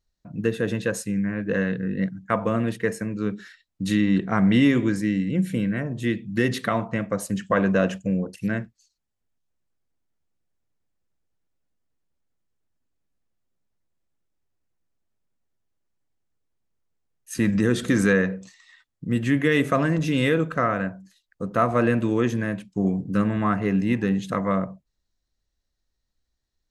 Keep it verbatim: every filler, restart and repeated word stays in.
deixa a gente assim, né? É, é, acabando esquecendo de amigos e, enfim, né? De dedicar um tempo assim de qualidade com o outro, né? Se Deus quiser. Me diga aí, falando em dinheiro, cara, eu tava lendo hoje, né? Tipo, dando uma relida, a gente tava